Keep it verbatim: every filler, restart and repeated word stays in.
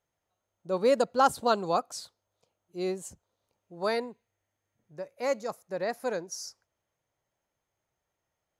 The way the plus one works is when the edge of the reference